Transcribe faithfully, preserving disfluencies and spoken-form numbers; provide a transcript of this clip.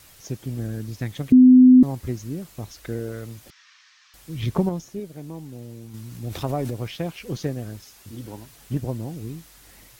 c'est une distinction qui me fait vraiment plaisir parce que j'ai commencé vraiment mon, mon travail de recherche au C N R S. Librement. Librement, oui.